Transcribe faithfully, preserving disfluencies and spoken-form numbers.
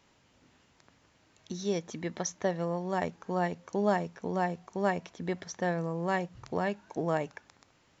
я тебе поставила лайк лайк лайк лайк лайк тебе поставила лайк лайк лайк